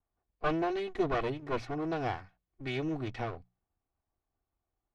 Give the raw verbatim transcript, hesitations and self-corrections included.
अन्नानै गोबारै गोरसावनो नाङा, बेयो मुगैथाव।